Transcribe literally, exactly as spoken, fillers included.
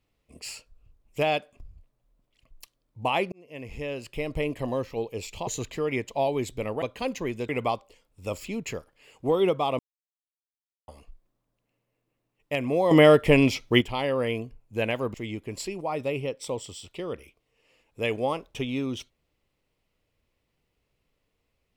that Biden and his campaign commercial is Social Security. It's always been a country that's worried about the future, worried about a and more Americans retiring than ever before. You can see why they hit Social Security. They want to use